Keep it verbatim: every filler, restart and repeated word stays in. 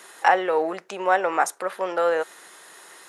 a lo último, a lo más profundo de